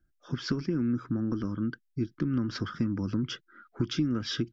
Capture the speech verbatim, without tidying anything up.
Хувьсгалын өмнөх Монгол оронд эрдэм ном сурахын боломж хүчийн гал шиг